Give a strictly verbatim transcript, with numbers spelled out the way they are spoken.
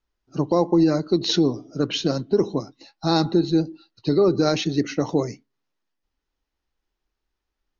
Рҟәаҟәа иаакыдсыло, рыԥсы антырхуа аамҭазы рҭагылазаашьа зеиԥшрахои!